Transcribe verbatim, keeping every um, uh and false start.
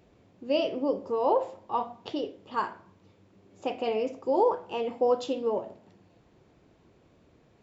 Redwood Grove Orchid Park Secondary School and Ho Ching Road